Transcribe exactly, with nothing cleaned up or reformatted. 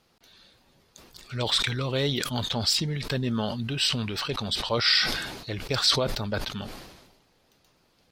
Lorsque l'oreille entend simultanément deux sons de fréquences proches, elle perçoit un battement.